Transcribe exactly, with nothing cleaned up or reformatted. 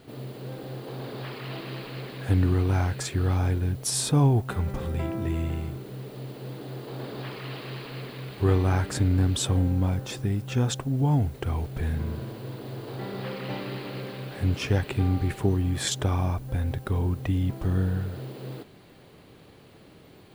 and relax your eyelids so completely, relaxing them so much they just won't open, and checking before you stop and go deeper.